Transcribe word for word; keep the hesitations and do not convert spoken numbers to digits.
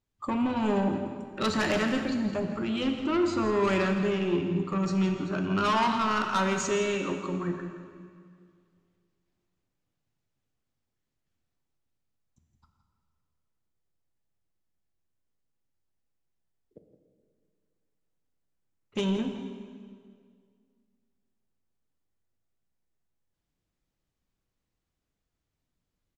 ¿Cómo, o sea, eran de presentar proyectos o eran de, de conocimientos? O sea, en una hoja, A B C o cómo era? Sí.